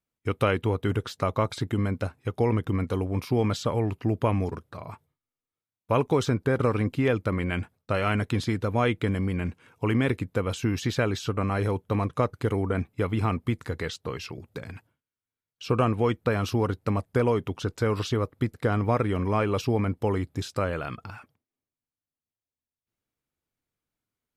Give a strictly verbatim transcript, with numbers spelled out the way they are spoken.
jota ei tuhatyhdeksänsataakaksikymmentä- ja kolmekymmentäluvun Suomessa ollut lupa murtaa. Valkoisen terrorin kieltäminen, tai ainakin siitä vaikeneminen, oli merkittävä syy sisällissodan aiheuttaman katkeruuden ja vihan pitkäkestoisuuteen. Sodan voittajan suorittamat teloitukset seurasivat pitkään varjon lailla Suomen poliittista elämää.